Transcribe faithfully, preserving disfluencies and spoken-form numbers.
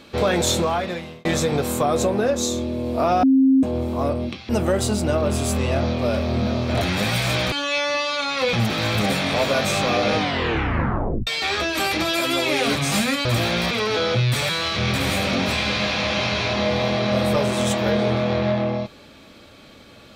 Playing slide, are you using the fuzz on this? Uh, uh in the verses, no, it's just the amp, but you know, all that slide. And the leads. That fuzz is just crazy.